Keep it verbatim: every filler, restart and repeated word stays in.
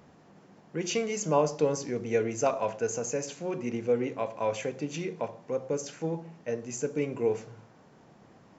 Reaching these milestones will be a result of the successful delivery of our strategy of purposeful and disciplined growth.